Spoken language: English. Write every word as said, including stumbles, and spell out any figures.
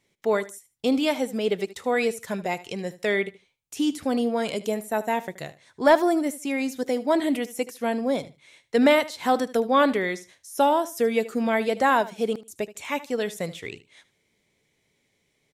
Sports, India has made a victorious comeback in the third T twenty-one against South Africa, leveling the series with a one hundred six run win. The match, held at the Wanderers, saw Suryakumar Yadav hitting a spectacular century.